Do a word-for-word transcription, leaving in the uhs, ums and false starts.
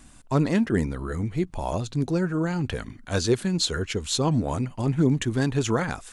On entering the room, he paused and glared around him, as if in search of someone on whom to vent his wrath.